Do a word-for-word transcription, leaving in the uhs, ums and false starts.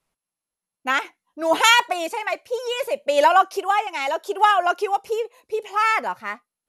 นะหนูห้าปีใช่ไหมพี่ยี่สิบปีแล้วเราคิดว่ายังไงเราคิดว่าเราคิดว่าพี่พี่พลาดเหรอคะ